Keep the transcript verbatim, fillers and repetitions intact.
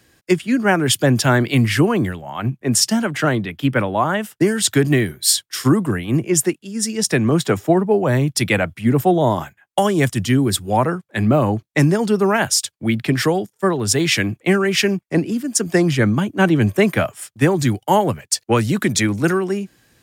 If you'd rather spend time enjoying your lawn instead of trying to keep it alive, there's good news. TruGreen is the easiest and most affordable way to get a beautiful lawn. All you have to do is water and mow, and they'll do the rest. Weed control, fertilization, aeration, and even some things you might not even think of. They'll do all of it, while you can do literally